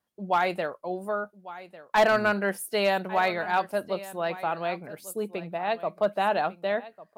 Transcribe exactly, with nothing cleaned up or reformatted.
why they're over. Why they're I don't understand why don't your understand outfit looks like Von Wagner's sleeping like bag. I'll put that out there.